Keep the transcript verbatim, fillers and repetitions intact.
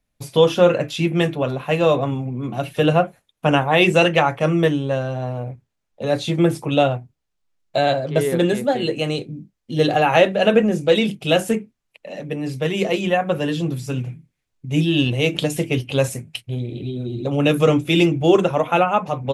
خمستاشر اتشيفمنت ولا حاجه وابقى م- مقفلها. فانا عايز ارجع اكمل الاتشيفمنتس كلها. آه، بس اوكي اوكي بالنسبه ل... اوكي. يعني للالعاب، انا بالنسبه لي الكلاسيك، آه، بالنسبه لي اي لعبه ذا ليجند اوف زيلدا، دي اللي هي كلاسيك الكلاسيك. ال- when ever I'm feeling bored هروح العب،